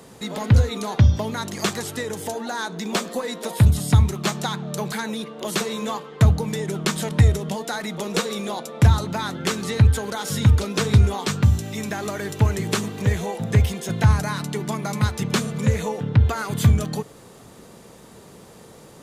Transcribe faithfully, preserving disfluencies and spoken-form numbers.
बन्दैन पौनाती अर्केस्ट्रेरो फौलादी मनकै त सुन्छ साम्रो कथा गाउँखानी बस्दैन टाउको मेरो पिछडेरो भौतारी बन्दैन दाल भात व्यञ्जन चौरासी गन्दैन इन्दा लडे पनि उठ्ने हो देखिन्छ तारा त्यो भन्दा माथि पुग्ने हो पाउँछु न